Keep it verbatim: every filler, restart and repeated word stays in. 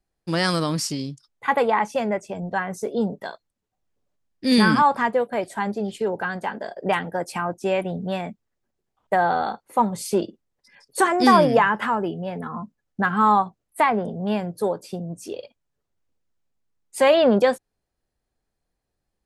什么样的东西？它的牙线的前端是硬的，嗯，然后它就可以穿进去我刚刚讲的两个桥接里面的缝隙，钻到牙套里面哦、嗯、然后在里面做清洁。所以你就